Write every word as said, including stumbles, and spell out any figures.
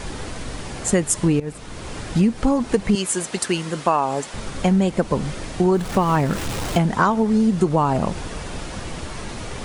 said Squeers. "You poke the pieces between the bars and make up a wood fire, and I'll read the while."